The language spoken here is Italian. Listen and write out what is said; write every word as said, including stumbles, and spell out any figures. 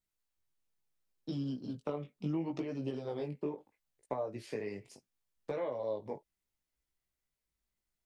il, il tan- il lungo periodo di allenamento fa la differenza. Però, boh,